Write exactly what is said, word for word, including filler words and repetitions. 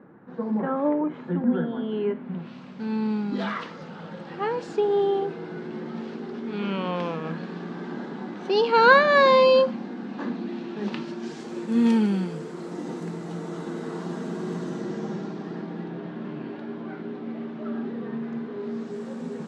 So sweet. Mm. Cassie. Mm. Say hi. Mm.